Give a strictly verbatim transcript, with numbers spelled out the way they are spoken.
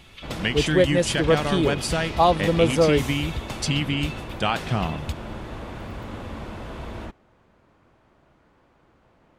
Make sure you check out our website at A T V T V dot com.